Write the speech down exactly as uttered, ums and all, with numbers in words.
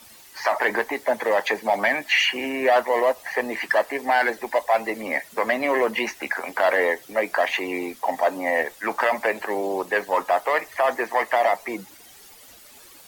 s-a pregătit pentru acest moment și a evoluat semnificativ, mai ales după pandemie. Domeniul logistic în care noi ca și companie lucrăm pentru dezvoltatori s-a dezvoltat rapid